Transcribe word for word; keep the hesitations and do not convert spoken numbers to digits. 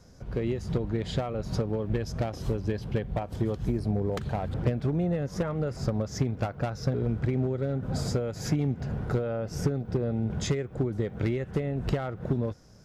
Că este o greșeală să vorbesc astăzi despre patriotismul local. Pentru mine înseamnă să mă simt acasă, în primul rând să simt că sunt în cercul de prieteni, chiar cunosc